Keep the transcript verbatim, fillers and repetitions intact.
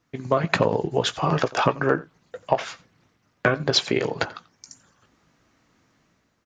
Michael was part of the hundred of Andersfield.